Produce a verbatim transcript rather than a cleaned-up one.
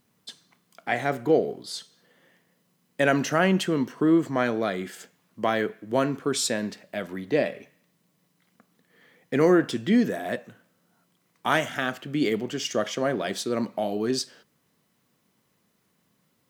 I have goals, and I'm trying to improve my life by one percent every day. In order to do that, I have to be able to structure my life so that I'm always